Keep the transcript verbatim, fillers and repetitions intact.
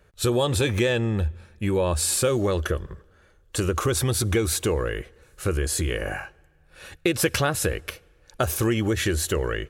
So once again, you are so welcome to the Christmas Ghost Story for this year. It's a classic, a Three Wishes story,